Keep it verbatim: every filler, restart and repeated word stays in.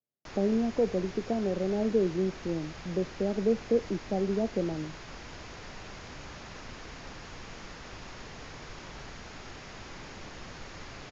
Espainiako politikan horren alde egin zuen, besteak beste hitzaldiak eman.